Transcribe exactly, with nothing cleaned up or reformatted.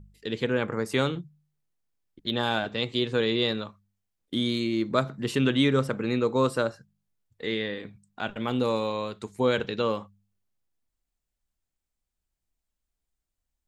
elegir una profesión y nada, tenés que ir sobreviviendo. Y vas leyendo libros, aprendiendo cosas, eh, armando tu fuerte, todo.